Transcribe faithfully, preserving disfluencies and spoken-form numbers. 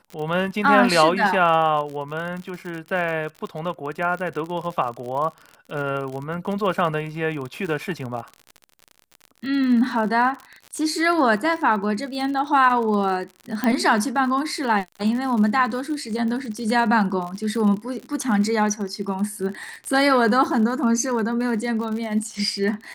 我们今天聊一下，我们就是在不同的国家，在德国和法国，呃，我们工作上的一些有趣的事情吧。嗯，好的。其实我在法国这边的话，我很少去办公室了，因为我们大多数时间都是居家办公，就是我们不不强制要求去公司，所以我都很多同事我都没有见过面。其实，